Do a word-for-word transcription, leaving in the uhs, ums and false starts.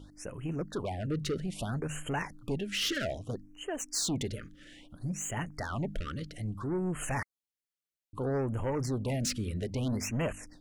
So he looked around until he found a flat bit of shell that just suited him. He sat down upon it and grew fat. Gold holds Urdansky in the Danish myth.